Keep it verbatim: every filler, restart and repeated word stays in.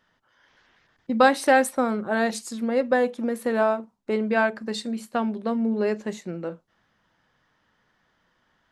Bir başlarsan araştırmaya, belki mesela benim bir arkadaşım İstanbul'dan Muğla'ya taşındı.